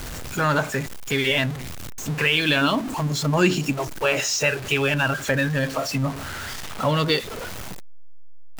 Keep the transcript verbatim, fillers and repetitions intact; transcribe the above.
Lo notaste. Qué bien. Increíble, ¿no? Cuando sonó dije que no puede ser, qué buena referencia, me fascinó. A uno que